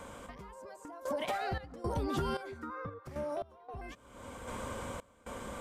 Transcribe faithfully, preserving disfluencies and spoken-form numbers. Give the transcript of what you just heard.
What am I doing here?